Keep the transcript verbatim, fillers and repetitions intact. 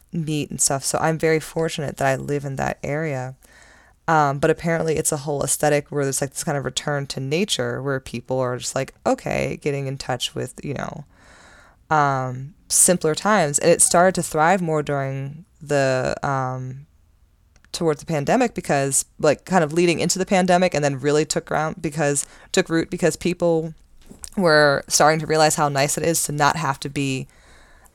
meat and stuff. So I'm very fortunate that I live in that area. Um, but apparently it's a whole aesthetic where there's like this kind of return to nature where people are just like, okay, getting in touch with, you know, um, simpler times. And it started to thrive more during the, um, towards the pandemic, because like kind of leading into the pandemic, and then really took ground because took root because people were starting to realize how nice it is to not have to be